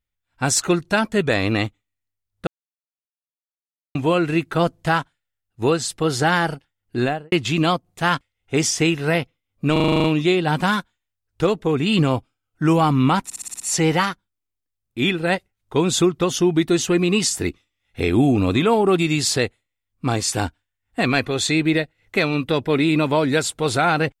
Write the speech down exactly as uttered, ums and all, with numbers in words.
Ascoltate bene. Vuol ricotta, vuol sposar la reginotta, e se il re non gliela dà, Topolino lo ammazzerà. Il re consultò subito i suoi ministri e uno di loro gli disse: Maestà, è mai possibile che un topolino voglia sposare